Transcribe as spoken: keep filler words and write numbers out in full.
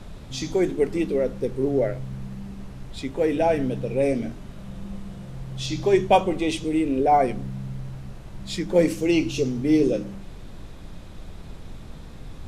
Shikoj të përditurat të tepruara, shikoj lajme të rreme, shikoj papërgjegjshmërinë në lajm, shikoj frikë që mbillet.